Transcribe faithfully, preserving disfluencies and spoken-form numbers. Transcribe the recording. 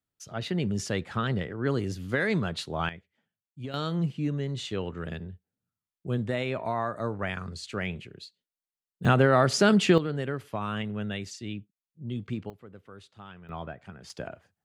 I shouldn't even say kind of, it really is very much like young human children when they are around strangers. Now, there are some children that are fine when they see new people for the first time and all that kind of stuff.